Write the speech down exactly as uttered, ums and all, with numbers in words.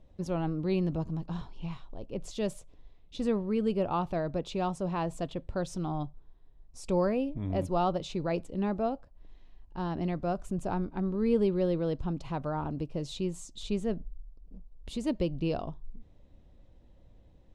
So when I'm reading the book, I'm like, oh yeah, like it's just, she's a really good author, but she also has such a personal story mm-hmm. as well that she writes in our book, um, in her books. And so I'm, I'm really, really, really pumped to have her on because she's, she's a, she's a big deal.